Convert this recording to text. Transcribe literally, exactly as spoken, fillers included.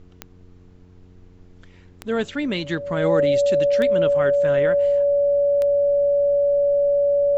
There are three major priorities to the treatment of heart failure.